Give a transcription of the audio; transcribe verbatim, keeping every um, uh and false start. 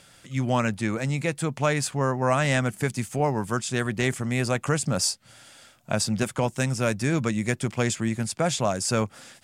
you want to do. And you get to a place where, where I am at fifty-four, where virtually every day for me is like Christmas. I have some difficult things that I do, but you get to a place where you can specialize. So